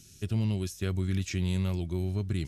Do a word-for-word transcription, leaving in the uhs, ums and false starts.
Этому новости об увеличении налогового бремени